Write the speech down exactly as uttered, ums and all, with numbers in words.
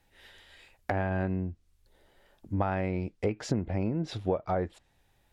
And my aches and pains, what I